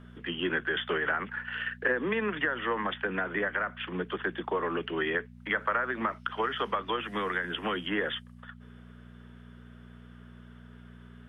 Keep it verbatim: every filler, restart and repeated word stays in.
τι γίνεται στο Ιράν. Ε, μην βιαζόμαστε να διαγράψουμε το θετικό ρόλο του Ο Η Ε. Για παράδειγμα, χωρίς τον Παγκόσμιο Οργανισμό Υγείας